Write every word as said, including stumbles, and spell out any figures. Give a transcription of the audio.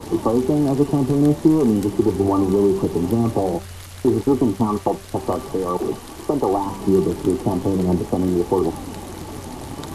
proposing as a campaign issue. I mean, just to give one really quick example, there's a group in town called S R Care, which spent the last year basically campaigning on defending the Affordable